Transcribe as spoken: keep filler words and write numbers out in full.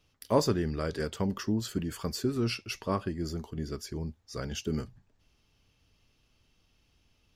Außerdem leiht er Tom Cruise für die französischsprachige Synchronisation seine Stimme.